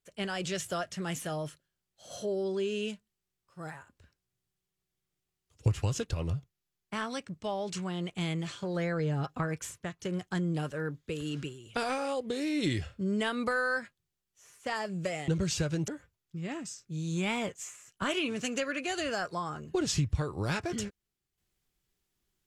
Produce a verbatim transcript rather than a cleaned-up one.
And I just thought to myself, holy crap. What was it, Donna? Alec Baldwin and Hilaria are expecting another baby. I'll be. Number seven. Number seven? Yes. Yes. I didn't even think they were together that long. What is he, part rabbit?